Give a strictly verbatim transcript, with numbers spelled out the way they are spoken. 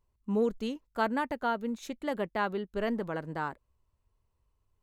மூர்த்தி கர்நாடகாவின் ஷிட்லகட்டாவில் பிறந்து வளர்ந்தார்.